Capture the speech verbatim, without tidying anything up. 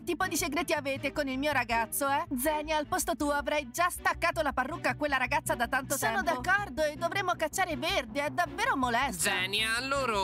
tipo di segreti avete con il mio ragazzo, eh? Zenia, al posto tuo avrei già staccato la parrucca a quella ragazza da tanto Sono tempo. Sono d'accordo e dovremmo cacciare Verde, è davvero molesto. Zenia, loro